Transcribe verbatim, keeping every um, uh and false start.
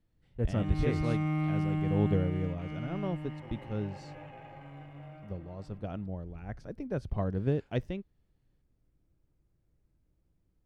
That's and not the case. Just like as I get older, I realize, and I don't know if it's because the laws have gotten more lax. I think that's part of it. I think